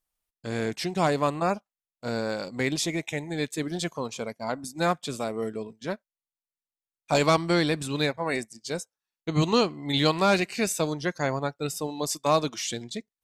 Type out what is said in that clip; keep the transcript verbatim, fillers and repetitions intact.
Eee, çünkü hayvanlar eee, belli şekilde kendini iletebilince konuşarak abi biz ne yapacağız abi böyle olunca? Hayvan böyle biz bunu yapamayız diyeceğiz. Ve bunu milyonlarca kişi savunacak. Hayvan hakları savunması daha da güçlenecek.